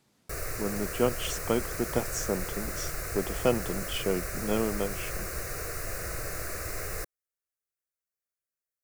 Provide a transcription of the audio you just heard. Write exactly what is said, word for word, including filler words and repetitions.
When the judge spoke the death sentence, the defendant showed no emotion.